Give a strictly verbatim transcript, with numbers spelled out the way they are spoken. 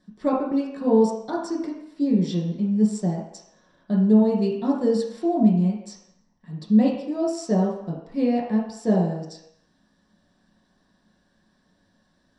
probably cause utter confusion in the set, annoy the others forming it, and make yourself appear absurd.